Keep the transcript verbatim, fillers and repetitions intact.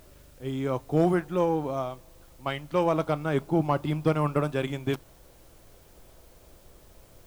ఈ కోవిడ్లో మా ఇంట్లో వాళ్ళకన్నా ఎక్కువ మా టీంతోనే ఉండడం జరిగింది.